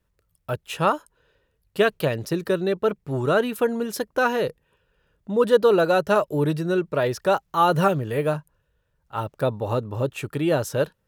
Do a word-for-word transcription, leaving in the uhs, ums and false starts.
अच्छा, क्या कैंसिल करने पर पूरा रिफ़ंड मिल सकता है? मुझे तो लगा था ओरिजिनल प्राइस का आधा मिलेगा। आपका बहुत बहुत शुक्रिया, सर।